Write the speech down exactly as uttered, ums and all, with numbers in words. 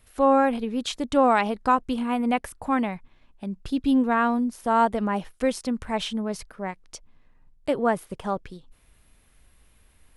Before I had reached the door, I had got behind the next corner, and peeping round, saw that my first impression was correct. It was the Kelpie.